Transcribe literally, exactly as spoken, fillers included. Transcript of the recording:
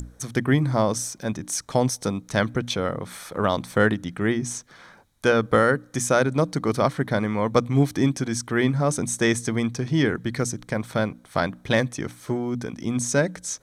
Of the greenhouse and its constant temperature of around thirty degrees, the bird decided not to go to Africa anymore, but moved into this greenhouse and stays the winter here because it can find, find plenty of food and insects.